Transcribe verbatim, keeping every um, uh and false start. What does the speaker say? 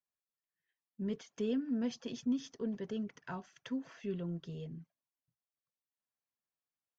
Mit dem möchte ich nicht unbedingt auf Tuchfühlung gehen.